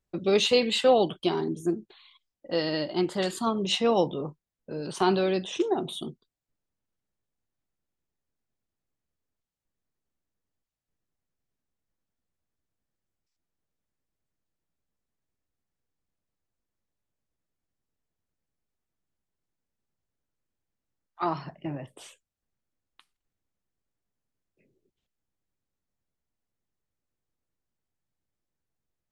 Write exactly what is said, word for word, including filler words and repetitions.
Böyle şey bir şey olduk yani bizim. Ee, enteresan bir şey oldu. Ee, sen de öyle düşünmüyor musun? Ah evet.